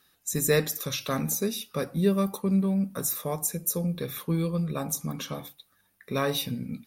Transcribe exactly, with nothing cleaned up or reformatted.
Sie selbst verstand sich bei ihrer Gründung als Fortsetzung der früheren Landsmannschaft Gleichen.